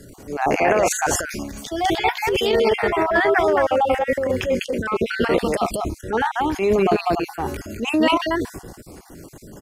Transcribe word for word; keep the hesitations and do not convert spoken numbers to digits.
நீங்க